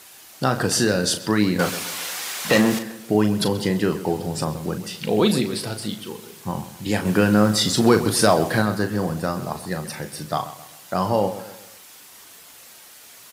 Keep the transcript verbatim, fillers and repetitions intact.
那可是呢 Spree 呢跟波音中间就有沟通上的问题。我一直以为是他自己做的。哦，两个呢，其实我也不知道，我看到这篇文章，老实讲才知道。然后